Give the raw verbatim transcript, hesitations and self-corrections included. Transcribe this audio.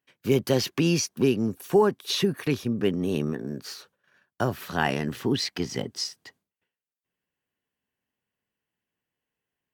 wird das Biest wegen vorzüglichen Benehmens auf freien Fuß gesetzt.